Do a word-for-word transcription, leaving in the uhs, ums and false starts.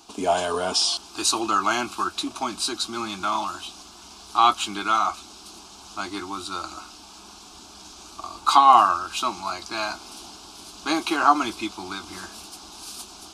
the I R S. They sold our land for two point six million dollars, auctioned it off like it was a, a car or something like that. They don't care how many people live here.